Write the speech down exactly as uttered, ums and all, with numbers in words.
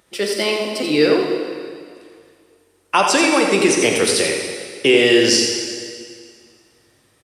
Interesting to you? I'll tell you what I think is interesting is